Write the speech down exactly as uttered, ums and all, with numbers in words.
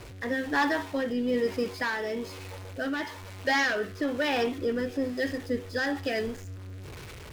At the final four immunity challenge, Roach failed to win, immediately losing to John Keynes.